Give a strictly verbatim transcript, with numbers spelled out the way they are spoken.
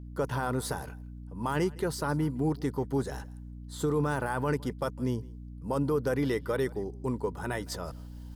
कथाअनुसार माणिक्यसामी मूर्तिको पूजा सुरुमा रावणकी पत्नी मन्दोदरीले गरेको उनको भनाइ छ।